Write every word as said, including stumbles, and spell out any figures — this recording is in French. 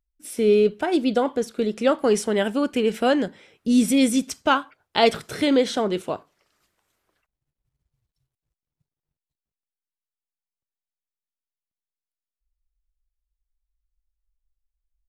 C'est pas évident parce que les clients, quand ils sont énervés au téléphone, ils hésitent pas à être très méchants des fois.